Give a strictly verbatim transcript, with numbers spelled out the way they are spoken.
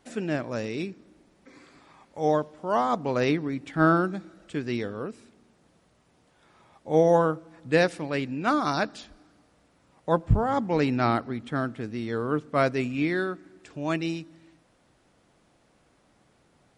definitely or probably return to the earth, or definitely not or probably not return to the earth by the year twenty